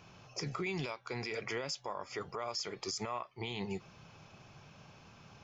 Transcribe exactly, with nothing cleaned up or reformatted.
The green lock in the address bar of your browser does not mean you